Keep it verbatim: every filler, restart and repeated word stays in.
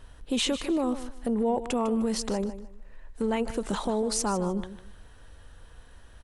He shook him off and walked on whistling the length of the whole salon.